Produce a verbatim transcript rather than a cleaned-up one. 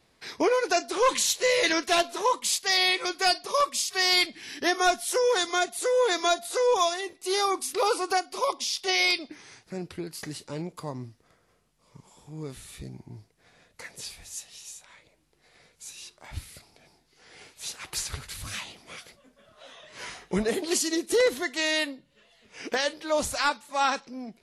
Und unter Druck stehen, unter Druck stehen, unter Druck stehen. Immer zu, immer zu, immer zu, orientierungslos unter Druck stehen. Dann plötzlich ankommen, Ruhe finden, ganz für sich sein, sich öffnen, sich absolut frei machen. Und endlich in die Tiefe gehen, endlos abwarten.